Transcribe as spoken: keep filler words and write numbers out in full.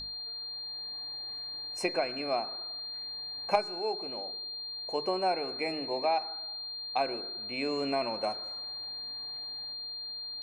世界には数多くの異なる言語がある理由なのだ。